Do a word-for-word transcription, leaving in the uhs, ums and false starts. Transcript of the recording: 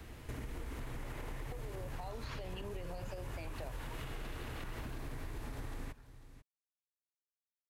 To house the new rehearsal center.